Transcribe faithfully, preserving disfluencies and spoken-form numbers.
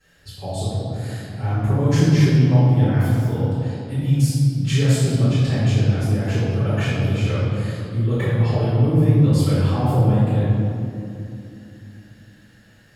as possible. Um, promotion should not be an afterthought. It needs just as much attention as the actual production of the show. You look at a Hollywood movie, they'll spend half on making it,